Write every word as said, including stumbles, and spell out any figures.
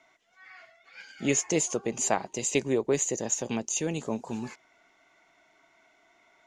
Io stesso, pensate, seguivo queste trasformazioni con commozione.